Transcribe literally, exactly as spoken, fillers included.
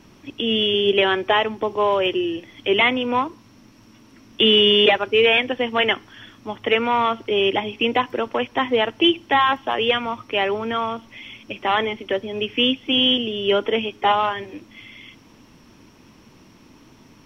y levantar un poco el, el ánimo. Y a partir de ahí, entonces, bueno, mostremos eh, las distintas propuestas de artistas. Sabíamos que algunos estaban en situación difícil y otros estaban